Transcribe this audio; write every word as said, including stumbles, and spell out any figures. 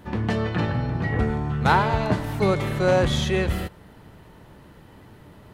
My foot first shift